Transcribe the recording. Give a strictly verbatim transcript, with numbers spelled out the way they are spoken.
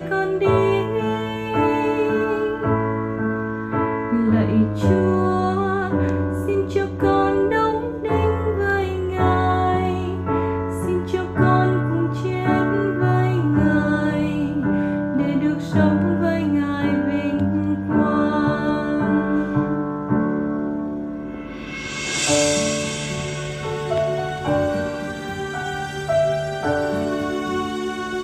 con đi. Lạy Chúa, xin cho con đóng đinh với Ngài, xin cho con cùng chết với Ngài để được sống với Ngài vinh quang.